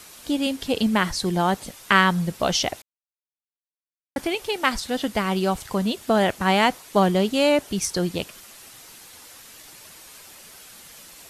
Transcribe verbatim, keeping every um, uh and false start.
گیریم که این محصولات امن باشه. خاطر اینکه این محصولات رو دریافت کنید باید بالای بیست و یک